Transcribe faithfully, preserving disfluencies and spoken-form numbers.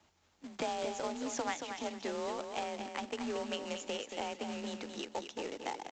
there's only so much you can do, and I think you will make mistakes, and I think you need to be okay with that.